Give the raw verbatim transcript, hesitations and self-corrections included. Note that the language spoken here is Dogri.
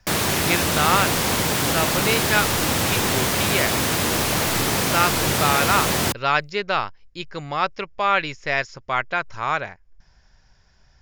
किरदार सभनें शा उच्ची कोटी ऐ, सापुतारा राज्य दा इकमात्र प्हाड़ी सैर-सपाटा थाह्‌र ऐ।